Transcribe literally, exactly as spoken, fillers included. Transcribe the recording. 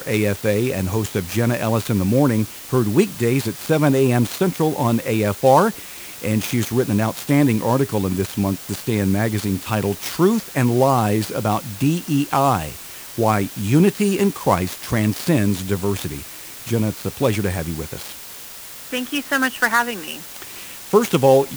A F A and host of Jenna Ellis in the Morning, heard weekdays at seven a.m. Central on A F R. And she's written an outstanding article in this month's The Stand magazine titled Truth and Lies About D E I, Why Unity in Christ Transcends Diversity. Jenna, it's a pleasure to have you with us. Thank you so much for having me. First of all,